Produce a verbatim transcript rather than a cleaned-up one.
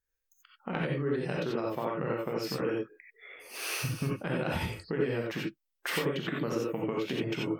I really had to laugh hard when I first read it. And I really have to try to keep myself from bursting into